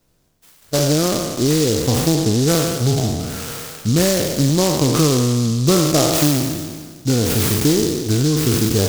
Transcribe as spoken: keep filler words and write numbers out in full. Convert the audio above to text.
très bien et euh, franchement c'est déjà beaucoup. Mais il manque encore une bonne partie de la société, de nos sociétés